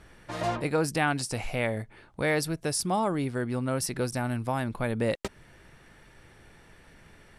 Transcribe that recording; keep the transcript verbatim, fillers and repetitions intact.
it goes down just a hair. Whereas with the small reverb, you'll notice it goes down in volume quite a bit.